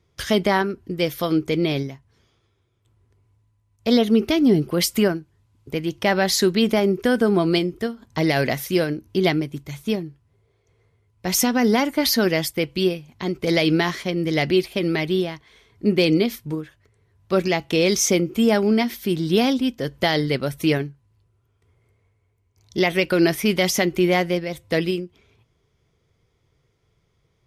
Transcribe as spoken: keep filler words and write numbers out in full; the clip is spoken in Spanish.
Notre-Dame de Fontenelle. El ermitaño en cuestión dedicaba su vida en todo momento a la oración y la meditación. Pasaba largas horas de pie ante la imagen de la Virgen María de Neufbourg, por la que él sentía una filial y total devoción. La reconocida santidad de Bertolín